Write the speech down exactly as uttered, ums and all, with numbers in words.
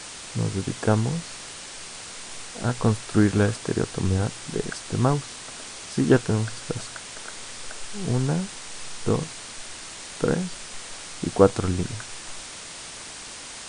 nos dedicamos a construir la estereotomía de este mouse. Si ya tenemos estas una, dos, tres y cuatro líneas.